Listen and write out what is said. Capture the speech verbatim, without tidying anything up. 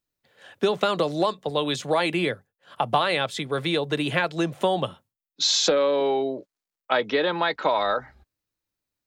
Bill found a lump below his right ear. A biopsy revealed that he had lymphoma. So I get in my car,